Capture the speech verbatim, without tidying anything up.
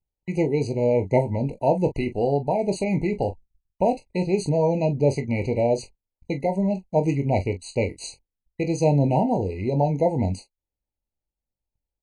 Either is it a government of the people by the same people, but it is known and designated as the government of the United States. It is an anomaly among governments.